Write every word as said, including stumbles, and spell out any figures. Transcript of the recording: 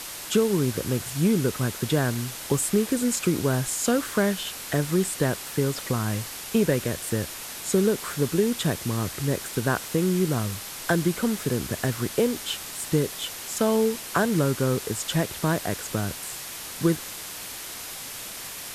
Jewelry that makes you look like the gem. Or sneakers and streetwear so fresh, every step feels fly. eBay gets it. So look for the blue check mark next to that thing you love. And be confident that every inch, stitch, sole, and logo is checked by experts. With